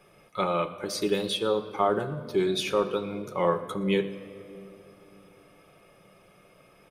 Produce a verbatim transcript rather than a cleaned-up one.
A presidential pardon to shorten or commute.